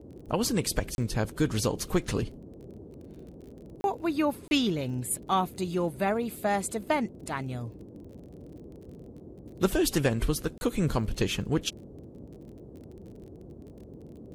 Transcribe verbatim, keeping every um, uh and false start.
I wasn't expecting to have good results quickly. What were your feelings after your very first event, Daniel? The first event was the cooking competition, which